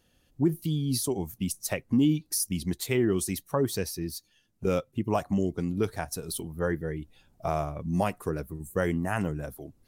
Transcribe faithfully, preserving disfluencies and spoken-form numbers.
with these sort of these techniques, these materials, these processes that people like Morgan look at at a sort of very, very uh, micro level, very nano level,